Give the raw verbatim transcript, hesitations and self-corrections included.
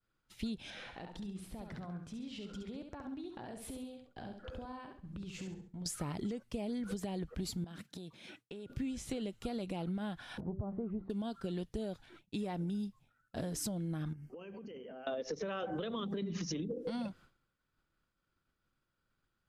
fille euh, qui s'agrandit, je dirais, parmi euh, ces euh, trois bijoux, Moussa, lequel vous a le plus marqué? Et puis, c'est lequel également vous pensez justement que l'auteur y a mis euh, son âme? Bon, écoutez, euh, ce sera vraiment très difficile. Mm.